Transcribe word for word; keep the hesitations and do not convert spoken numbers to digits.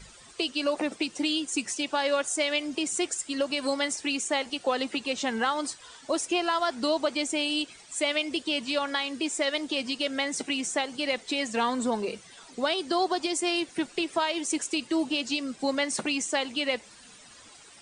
Kilo, तिरेपन, पैंसठ और छिहत्तर किलो के वुमेन्स फ्री स्टाइल की क्वालिफिकेशन राउंड्स। उसके अलावा दो बजे से ही सत्तर केजी और सत्तानवे केजी के मेंस फ्री स्टाइल की रेपचेज राउंड्स होंगे। वहीं दो बजे से ही पचपन, बासठ केजी वुमेन्स फ्री स्टाइल की रेप